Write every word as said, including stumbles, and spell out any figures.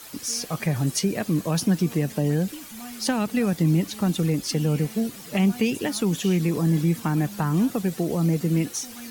og kan håndtere dem, også når de bliver vrede, så oplever demenskonsulent Charlotte Rug, at en del af sosu-eleverne ligefrem er bange for beboere med demens.